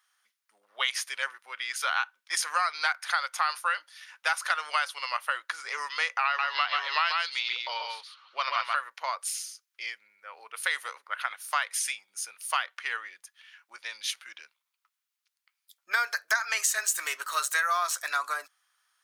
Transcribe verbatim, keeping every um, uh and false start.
wasted everybody. So it's around that kind of time frame. That's kind of why it's one of my favorite, because it, remi- I remi- it reminds me of one of my favorite parts in, or the favorite like, kind of fight scenes and fight period within Shippuden. No, th- that makes sense to me, because there are, and I'll go into